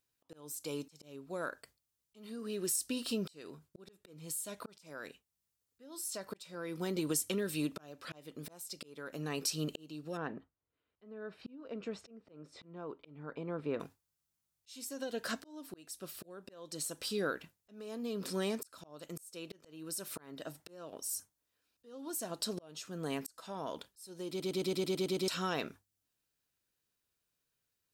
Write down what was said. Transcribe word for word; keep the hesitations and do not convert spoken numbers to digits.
Bill's day-to-day work, and who he was speaking to would have been his secretary. Bill's secretary, Wendy, was interviewed by a private investigator in nineteen eighty-one, and there are a few interesting things to note in her interview. She said that a couple of weeks before Bill disappeared, a man named Lance called and stated that he was a friend of Bill's. Bill was out to lunch when Lance called, so they did it time.